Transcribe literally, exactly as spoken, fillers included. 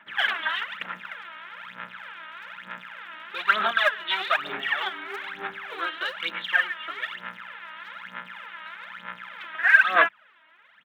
You don't have to do something now. Melissa, take it straight from me. Oh.